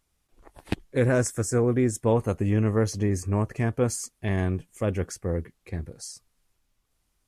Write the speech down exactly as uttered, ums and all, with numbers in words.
It has facilities both at the university's North Campus and Frederiksberg Campus.